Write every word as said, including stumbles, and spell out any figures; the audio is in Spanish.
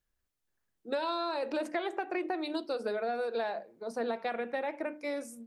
No, Tlaxcala está a treinta minutos, de verdad, la, o sea, la carretera creo que es